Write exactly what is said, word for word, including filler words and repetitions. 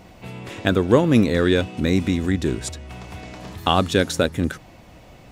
and the roaming area may be reduced. Objects that can